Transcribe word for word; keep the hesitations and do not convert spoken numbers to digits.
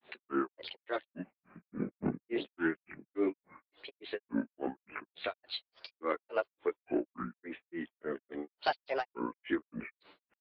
construction. Use boom, use it, such. Plus, three feet, everything. Plus,